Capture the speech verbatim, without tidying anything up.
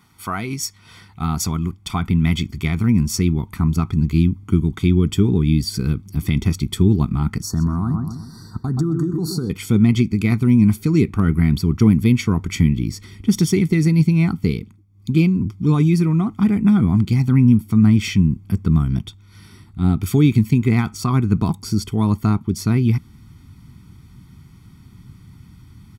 phrase. Uh, so I look, type in Magic the Gathering and see what comes up in the Google keyword tool, or use a, a fantastic tool like Market Samurai. I do a Google search for Magic the Gathering and affiliate programs or joint venture opportunities, just to see if there's anything out there. Again, will I use it or not? I don't know. I'm gathering information at the moment. Uh, before you can think outside of the box, as Twyla Tharp would say, you